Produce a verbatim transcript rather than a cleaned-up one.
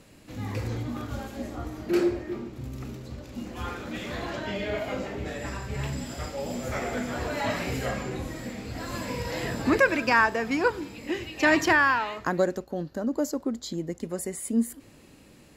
Muito obrigada, viu? Tchau, tchau. Agora eu tô contando com a sua curtida, que você se inscreva.